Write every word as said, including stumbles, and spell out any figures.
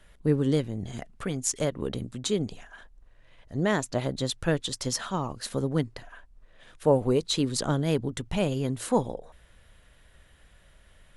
We were living at Prince Edward in Virginia, and master had just purchased his hogs for the winter, for which he was unable to pay in full.